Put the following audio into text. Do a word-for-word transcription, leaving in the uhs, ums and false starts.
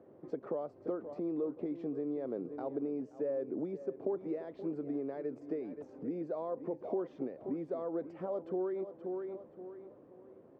Across thirteen locations in Yemen, Albanese said, "We support the actions of the United States. These are proportionate. These are retaliatory